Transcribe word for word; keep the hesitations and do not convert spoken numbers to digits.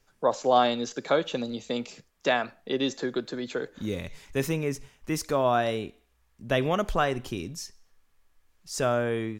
Ross Lyon is the coach, and then you think, damn, it is too good to be true. Yeah. The thing is, this guy, they want to play the kids, so